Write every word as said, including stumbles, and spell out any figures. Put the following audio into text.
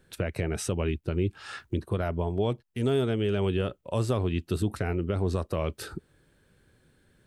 fel kellene szabadítani, mint korábban volt. Én nagyon remélem, hogy a, azzal, hogy itt az ukrán behozatalt